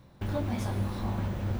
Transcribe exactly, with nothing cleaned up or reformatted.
เข้าไปสำนักข่อย